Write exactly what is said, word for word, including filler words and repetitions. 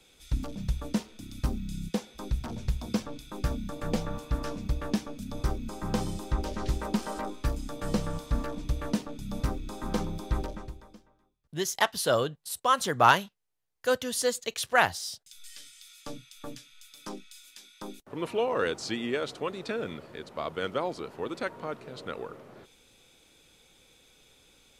This episode sponsored by GoToAssist Express. From the floor at C E S twenty ten, it's Bob Van Velze for the Tech Podcast Network.